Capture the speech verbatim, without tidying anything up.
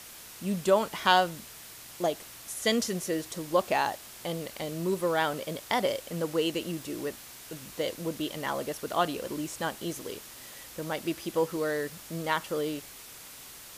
you don't have like sentences to look at and, and move around and edit in the way that you do with that would be analogous with audio, at least not easily. There might be people who are naturally